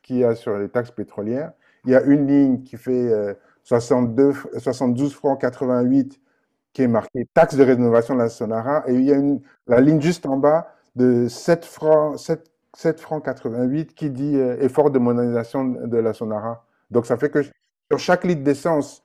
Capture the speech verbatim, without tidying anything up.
qu'il y a sur les taxes pétrolières. Il y a une ligne qui fait euh, soixante-deux, soixante-douze francs quatre-vingt-huit qui est marquée taxe de rénovation de la Sonara, et il y a une, la ligne juste en bas de sept francs quatre-vingt-huit qui dit euh, effort de modernisation de la Sonara. Donc ça fait que sur chaque litre d'essence